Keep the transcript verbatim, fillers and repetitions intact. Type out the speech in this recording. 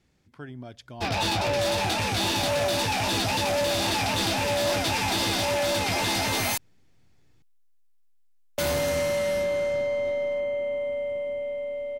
pretty much gone.